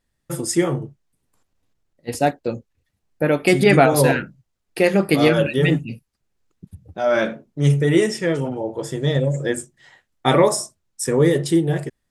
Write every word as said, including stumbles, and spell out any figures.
fusión. Exacto. Pero ¿qué Un lleva? O sea, tipo, ¿qué es lo que a lleva ver, lle- realmente? a ver, mi experiencia como cocinero es arroz, cebolla china,